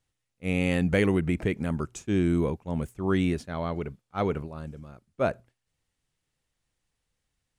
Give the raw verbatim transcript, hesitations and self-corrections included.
and Baylor would be pick number two. Oklahoma three is how I would have I would have lined them up. But